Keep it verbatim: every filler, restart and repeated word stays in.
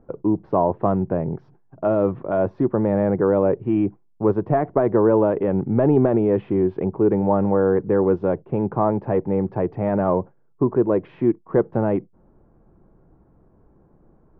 oops, all fun things of uh, Superman and a gorilla. He was attacked by a gorilla in many, many issues, including one where there was a King Kong type named Titano who could, like, shoot kryptonite